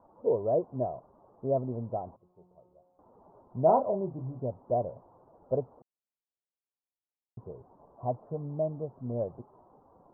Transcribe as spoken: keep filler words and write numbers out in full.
Cool, right? No. We haven't even gotten to the cool part yet. Not only did he get better, but its had tremendous merit.